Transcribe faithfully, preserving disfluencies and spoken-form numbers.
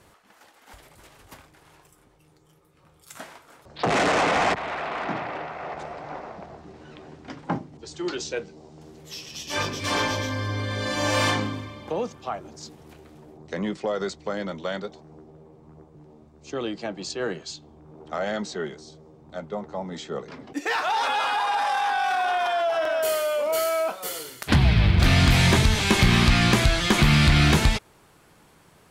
The stewardess said that... Both pilots. Can you fly this plane and land it? Surely you can't be serious. I am serious. And don't call me Shirley.